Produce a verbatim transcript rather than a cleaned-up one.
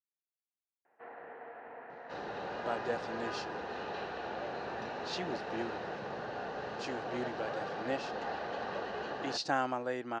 by definition. She was beauty. She was beauty by definition. Each time I laid my